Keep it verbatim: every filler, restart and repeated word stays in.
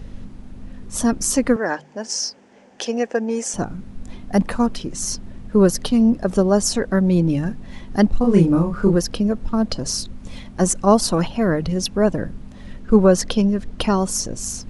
Sampsigorathus, king of Emesa, and Cotys, who was king of the Lesser Armenia, and Polemo, who was king of Pontus, as also Herod his brother, who was king of Chalcis.